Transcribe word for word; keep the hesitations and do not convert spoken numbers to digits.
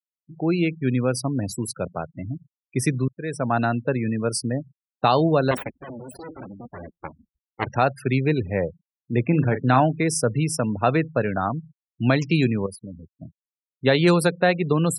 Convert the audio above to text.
कोई एक यूनिवर्स हम महसूस कर पाते हैं, किसी दूसरे समानांतर यूनिवर्स में ताऊ वाला अर्थात फ्री विल है, लेकिन घटनाओं के सभी संभावित परिणाम मल्टी यूनिवर्स में होते हैं। या ये हो सकता है कि दोनों